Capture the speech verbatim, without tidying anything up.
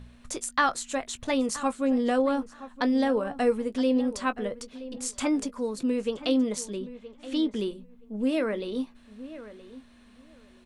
Its outstretched planes hovering lower and lower over the gleaming tablet, its tentacles moving aimlessly, feebly, wearily.